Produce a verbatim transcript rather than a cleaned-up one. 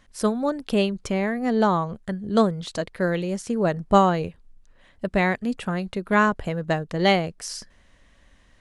Someone came tearing along and lunged at Curly as he went by, apparently trying to grab him about the legs.